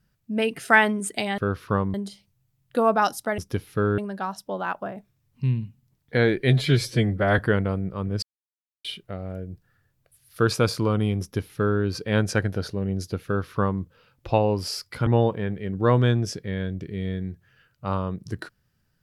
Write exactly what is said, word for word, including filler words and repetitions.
make friends and, from and go about spreading defer. the gospel that way. Hmm. Uh, interesting background on, on this. Uh, First Thessalonians differs and Second Thessalonians differ from Paul's in, in Romans and in um, the